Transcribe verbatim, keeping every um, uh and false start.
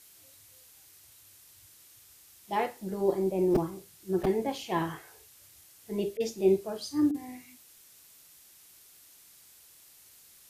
Dark blue and then white. Maganda siya. Manipis din for summer.